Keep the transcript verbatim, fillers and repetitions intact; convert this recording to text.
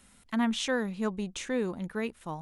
and I'm sure he'll be true and grateful.